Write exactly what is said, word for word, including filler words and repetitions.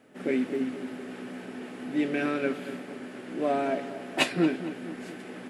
creepy. The amount of like